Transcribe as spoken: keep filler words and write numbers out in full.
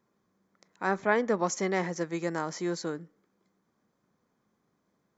I am flying to Bosnia has a vegan now see you soon